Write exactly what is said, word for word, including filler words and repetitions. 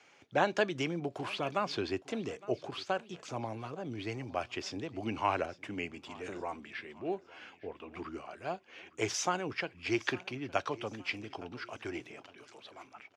Ben tabii demin bu kurslardan söz ettim de o kurslar ilk zamanlarda müzenin bahçesinde bugün hala tüm heybetiyle duran bir şey bu. Orada duruyor hala. Efsane uçak C kırk yedi Dakota'nın içinde kurulmuş atölyede yapılıyordu o zamanlar.